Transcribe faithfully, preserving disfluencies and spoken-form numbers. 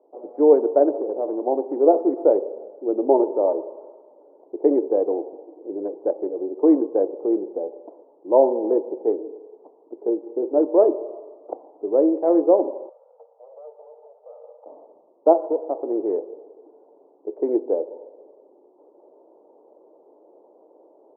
the joy, the benefit of having a monarchy. But that's what we say when the monarch dies. The king is dead, or in the next decade, it'll be the queen is dead, the queen is dead. Long live the king. Because there's no break. The reign carries on. That's what's happening here. The king is dead.